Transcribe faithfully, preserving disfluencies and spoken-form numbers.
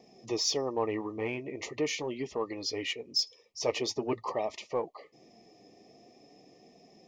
This ceremony remains in traditional youth organizations, such as the Woodcraft folk.